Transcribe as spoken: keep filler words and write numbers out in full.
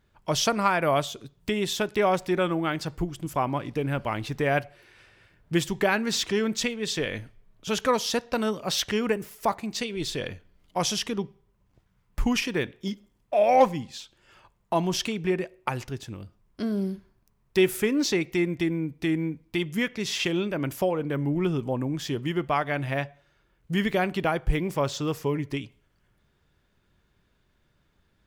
Og sådan har jeg det også. Det er, så, det er også det, der nogle gange tager pusten fra mig i den her branche. Det er, at hvis du gerne vil skrive en tv-serie, så skal du sætte dig ned og skrive den fucking tv-serie. Og så skal du pushe den i årevis. Og måske bliver det aldrig til noget. Mm. Det findes ikke. Det er, en, det, er en, det, er en, det er virkelig sjældent, at man får den der mulighed, hvor nogen siger, vi vil bare gerne have, vi vil gerne give dig penge for at sidde og få en idé.